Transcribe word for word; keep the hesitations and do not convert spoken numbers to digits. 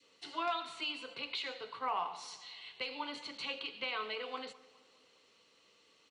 The world sees a picture of the cross. They want us to take it down. They don't want us